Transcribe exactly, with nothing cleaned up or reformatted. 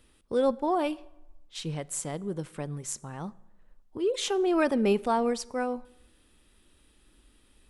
"Little boy," she had said with a friendly smile, "will you show me where the Mayflowers grow?"